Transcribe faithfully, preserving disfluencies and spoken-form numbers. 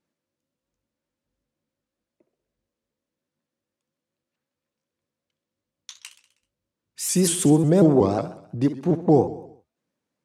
Sísọ mẹ́wàá di púpọ̀.